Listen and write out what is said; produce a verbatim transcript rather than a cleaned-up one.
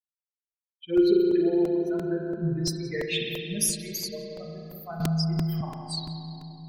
Joseph Daul was under investigation for misuse of public funds in France.